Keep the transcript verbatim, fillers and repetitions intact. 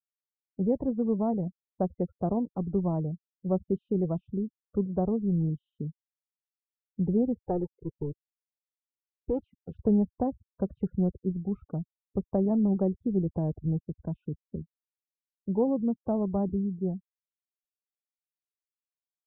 Ветры завывали, со всех сторон обдували, во все щели вошли, тут здоровья не ищи. Двери стали скрипеть. Печь, что не встать, как чихнет избушка, постоянно угольки вылетают вместе с кашицей. Голодно стало бабе еде.